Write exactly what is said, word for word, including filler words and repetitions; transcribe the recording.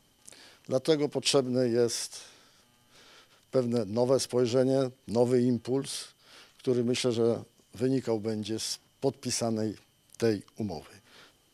Dlatego potrzebne jest pewne nowe spojrzenie, nowy impuls, który myślę, że wynikał będzie z podpisanej tej umowy.